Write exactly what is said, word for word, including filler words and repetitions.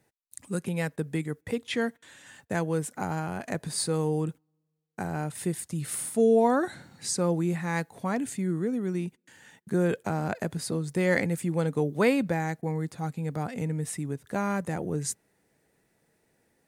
Looking at the bigger picture, that was uh, episode uh, fifty-four. So we had quite a few really, really good uh, episodes there. And if you want to go way back when we're talking about intimacy with God, that was